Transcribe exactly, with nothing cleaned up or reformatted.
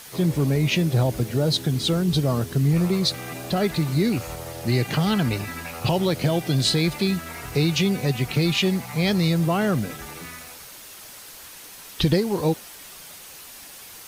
Information to help address concerns in our communities tied to youth, the economy, public health and safety, aging, education, and the environment. Today we're open.